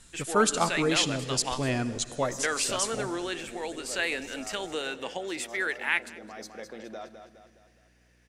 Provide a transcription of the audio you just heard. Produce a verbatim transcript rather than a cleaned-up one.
The first operation of this plan was quite successful. There are some in the religious world that say until the, the Holy Spirit acts